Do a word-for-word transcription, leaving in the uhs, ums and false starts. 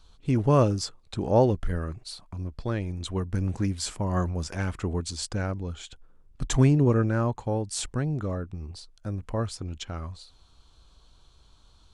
He was, to all appearance, on the plains where Bencleave's farm was afterwards established, between what are now called Spring Gardens and the parsonage house.